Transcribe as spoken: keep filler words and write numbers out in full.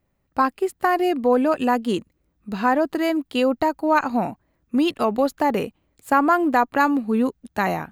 ᱯᱟᱠᱤᱥᱛᱷᱟᱱ ᱨᱮ ᱵᱚᱞᱚᱜ ᱞᱟᱹᱜᱤᱫ ᱵᱷᱟᱨᱚᱛ ᱨᱮᱱ ᱠᱮᱣᱴᱟ ᱠᱚᱣᱟᱜ ᱦᱚᱸ ᱢᱤᱫ ᱚᱵᱚᱥᱛᱟ ᱨᱮ ᱥᱟᱢᱟᱝ ᱫᱟᱯᱨᱟᱢ ᱦᱩᱭᱩᱜ ᱛᱟᱭᱟ ᱾